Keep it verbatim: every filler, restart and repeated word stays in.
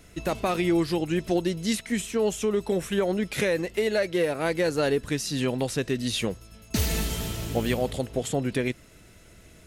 est à Paris aujourd'hui pour des discussions sur le conflit en Ukraine et la guerre à Gaza. Les précisions dans cette édition. Environ trente pour cent du territoire